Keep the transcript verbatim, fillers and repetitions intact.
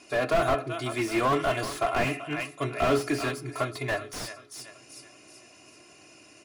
Später hatten die Vision eines vereinten und ausgesöhnten Kontinents.